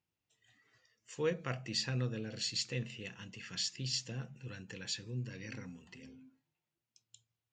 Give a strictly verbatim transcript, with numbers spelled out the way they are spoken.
Fue partisano de la resistencia antifascista durante la Segunda Guerra Mundial.